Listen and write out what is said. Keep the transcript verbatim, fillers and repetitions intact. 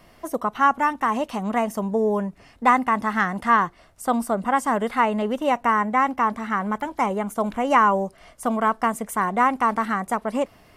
สุขภาพร่างกายให้แข็งแรงสมบูรณ์ด้านการทหารค่ะทรงสนพระราชฤทัยในวิทยาการด้านการทหารมาตั้งแต่ยังทรงพระเยาว์ทรงรับการศึกษาด้านการทหารจากประเทศ